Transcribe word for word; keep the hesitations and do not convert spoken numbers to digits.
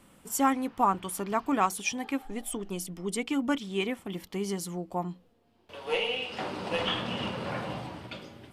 Спеціальні пандуси для колясочників, відсутність будь-яких бар'єрів, ліфти зі звуком.